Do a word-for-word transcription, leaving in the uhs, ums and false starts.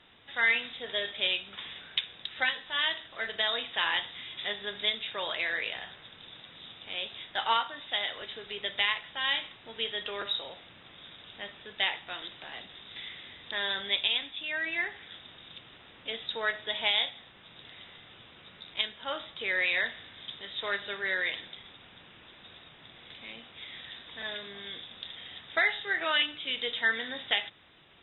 referring to the pig's front side or the belly side as the ventral area. Okay. The opposite, which would be the back side, will be the dorsal. That's the backbone side. Um, the anterior is towards the head, and posterior is towards the rear end. Okay. Um, first, we're going to determine the sex